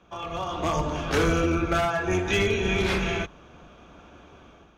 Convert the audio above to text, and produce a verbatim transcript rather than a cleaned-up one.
Ölmelidir.